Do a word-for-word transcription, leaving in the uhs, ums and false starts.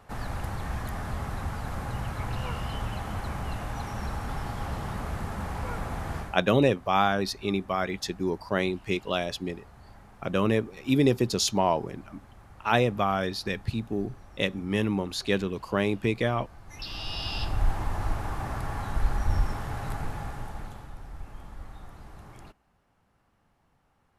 I don't advise anybody to do a crane pick last minute. I don't ev- even if it's a small one. um, I advise that people at minimum schedule a crane pick out.